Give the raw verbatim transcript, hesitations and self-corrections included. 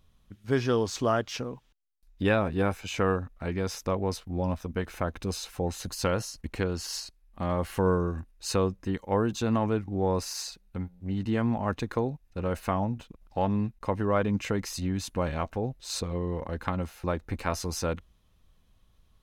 visual slideshow. Yeah, yeah, for sure. I guess that was one of the big factors for success because uh, for, so the origin of it was a Medium article that I found on copywriting tricks used by Apple. So I kind of, like Picasso said,